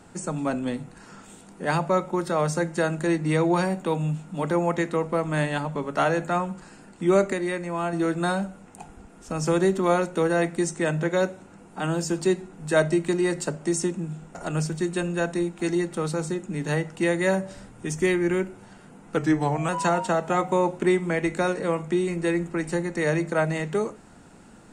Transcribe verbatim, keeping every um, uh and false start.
इस संबंध में यहाँ पर कुछ आवश्यक जानकारी दिया हुआ है, तो मोटे मोटे तौर पर मैं यहाँ पर बता देता हूँ। युवा करियर निर्माण योजना संशोधित वर्ष दो हज़ार इक्कीस के अंतर्गत अनुसूचित जाति के लिए छत्तीस सीट, अनुसूचित जनजाति के लिए चौसठ सीट निर्धारित किया गया। इसके विरुद्ध प्रतिभावान छात्र छात्राओं को प्री मेडिकल एवं प्री इंजीनियरिंग परीक्षा की तैयारी कराने हेतु